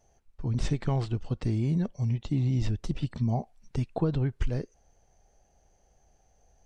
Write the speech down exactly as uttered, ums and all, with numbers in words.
Pour une séquence de protéines, on utilise typiquement des quadruplets.